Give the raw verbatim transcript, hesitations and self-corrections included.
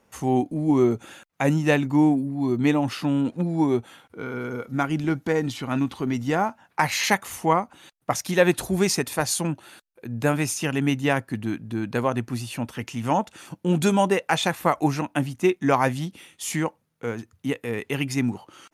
faut ou euh, Anne Hidalgo ou euh, Mélenchon ou euh, euh, Marine Le Pen sur un autre média, à chaque fois, parce qu'il avait trouvé cette façon d'investir les médias que de, de, d'avoir des positions très clivantes, on demandait à chaque fois aux gens invités leur avis sur euh, euh, Éric Zemmour.